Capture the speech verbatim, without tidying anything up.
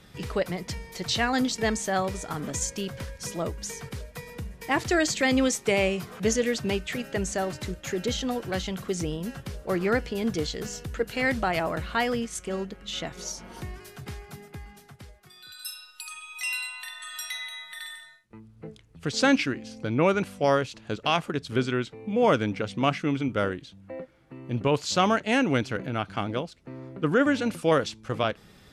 equipment to challenge themselves on the steep slopes. After a strenuous day, visitors may treat themselves to traditional Russian cuisine or European dishes prepared by our highly skilled chefs. For centuries, the northern forest has offered its visitors more than just mushrooms and berries. In both summer and winter in Arkhangelsk, the rivers and forests provide